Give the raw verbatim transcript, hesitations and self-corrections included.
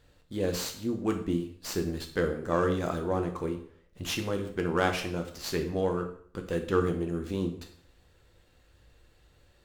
"Yes, you would be," said Miss Berengaria ironically, and she might have been rash enough to say more, but that Durham intervened.